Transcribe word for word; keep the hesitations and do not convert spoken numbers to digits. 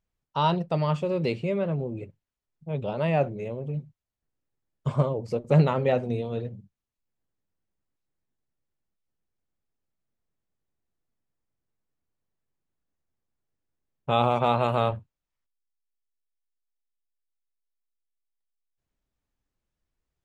आन तमाशा तो देखी है मैंने मूवी। गाना याद नहीं है मुझे। हाँ हो सकता है, नाम याद नहीं है मुझे। हाँ हाँ हाँ हाँ हाँ।